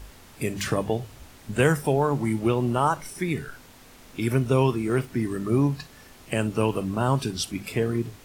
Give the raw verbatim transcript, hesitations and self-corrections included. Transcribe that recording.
in trouble. Therefore we will not fear, even though the earth be removed, and though the mountains be carried